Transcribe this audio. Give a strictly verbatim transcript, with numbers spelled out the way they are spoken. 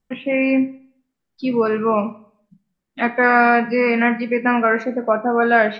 সেই কি বলবো, একটা যে এনার্জি পেতাম কারোর সাথে কথা বলার,